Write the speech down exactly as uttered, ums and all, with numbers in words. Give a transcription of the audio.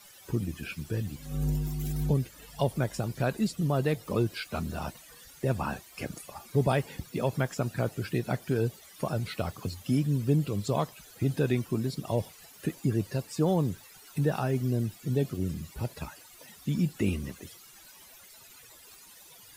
politischen Berlin. Und Aufmerksamkeit ist nun mal der Goldstandard der Wahlkämpfer. Wobei die Aufmerksamkeit besteht aktuell vor allem stark aus Gegenwind und sorgt hinter den Kulissen auch für Irritation in der eigenen, in der Grünen Partei. Die Idee nämlich,